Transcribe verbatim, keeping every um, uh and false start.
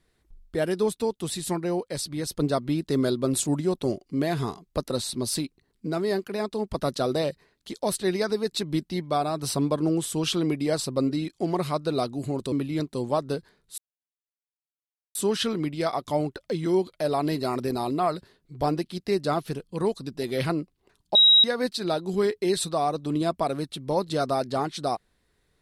ਪਿਆਰੇ ਦੋਸਤੋ, ਤੁਸੀਂ ਸੁਣ ਰਹੇ ਹੋ ਐਸ ਬੀ ਐਸ ਪੰਜਾਬੀ ਤੇ ਮੈਲਬਨ ਸਟੂਡੀਓ ਤੋਂ। ਮੈਂ ਹਾਂ ਪਤਰਸ ਮਸੀਹ। ਨਵੇਂ ਅੰਕੜਿਆਂ ਤੋਂ ਪਤਾ ਚੱਲਦਾ ਹੈ ਕਿ ਆਸਟ੍ਰੇਲੀਆ ਦੇ ਵਿੱਚ ਬੀਤੀ ਬਾਰਾਂ ਦਸੰਬਰ ਨੂੰ ਸੋਸ਼ਲ ਮੀਡੀਆ ਸੰਬੰਧੀ ਉਮਰ ਹੱਦ ਲਾਗੂ ਹੋਣ ਤੋਂ ਮਿਲੀਅਨ ਤੋਂ ਵੱਧ ਸੋਸ਼ਲ ਮੀਡੀਆ ਅਕਾਊਂਟ ਅਯੋਗ ਐਲਾਨੇ ਜਾਣ ਦੇ ਨਾਲ ਨਾਲ ਬੰਦ ਕੀਤੇ ਜਾਂ ਫਿਰ ਰੋਕ ਦਿੱਤੇ ਗਏ ਹਨ। ਆਸਟ੍ਰੇਲੀਆ ਵਿੱਚ ਲਾਗੂ ਹੋਏ ਇਹ ਸੁਧਾਰ ਦੁਨੀਆ ਭਰ ਵਿੱਚ ਬਹੁਤ ਜ਼ਿਆਦਾ ਜਾਂਚ ਦਾ